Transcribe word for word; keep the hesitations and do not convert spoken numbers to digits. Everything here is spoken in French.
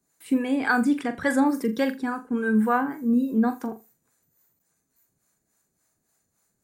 Fumer indique la présence de quelqu'un qu'on ne voit ni n'entend.